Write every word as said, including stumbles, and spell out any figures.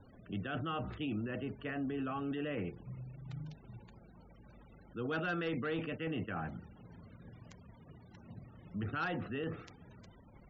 It does not seem that it can be long delayed. The weather may break at any time. Besides this,